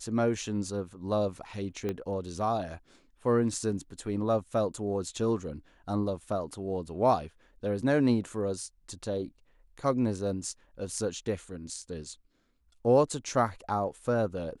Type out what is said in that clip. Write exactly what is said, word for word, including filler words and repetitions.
emotions of love, hatred, or desire. For instance, between love felt towards children and love felt towards a wife, there is no need for us to take cognizance of such differences, or to track out further